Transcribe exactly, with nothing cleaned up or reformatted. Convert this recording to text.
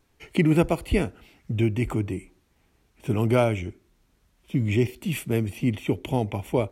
qu'il nous appartient de décoder. Ce langage suggestif, même s'il surprend parfois